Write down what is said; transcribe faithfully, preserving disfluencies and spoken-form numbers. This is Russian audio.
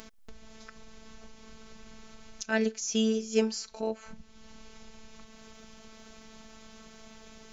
алексей земсков